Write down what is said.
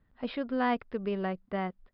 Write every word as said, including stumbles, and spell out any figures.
I should like to be like that.